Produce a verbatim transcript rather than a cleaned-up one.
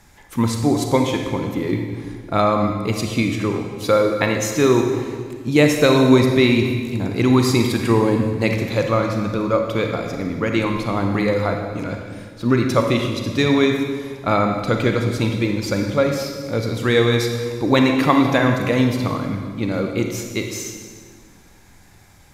From a sports sponsorship point of view, um, it's a huge draw. So, and it's still, yes, there'll always be, you know, it always seems to draw in negative headlines in the build up to it. Like, is it going to be ready on time? Rio had, you know, some really tough issues to deal with. Um, Tokyo doesn't seem to be in the same place as, as Rio is. But when it comes down to games time, you know, it's it's